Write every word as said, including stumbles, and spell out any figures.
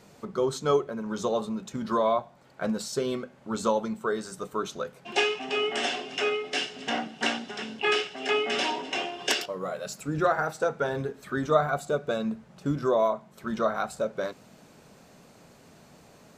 a ghost note and then resolves into two draw, and the same resolving phrase as the first lick. Alright, that's three draw, half step bend, three draw, half step bend, two draw, three draw, half step bend.